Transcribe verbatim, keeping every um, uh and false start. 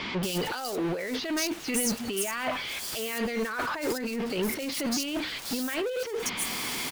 thinking, oh, where should my students be at? And they're not quite where you think they should be. You might need to